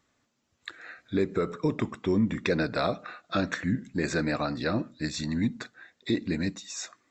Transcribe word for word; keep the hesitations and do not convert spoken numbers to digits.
Les peuples autochtones du Canada incluent les Amérindiens, les Inuits et les Métis.